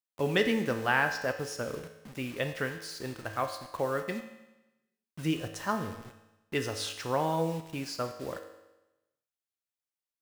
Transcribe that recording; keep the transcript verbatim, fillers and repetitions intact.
Omitting the last episode, the entrance into the House of Corrigan, The Italian is a strong piece of work.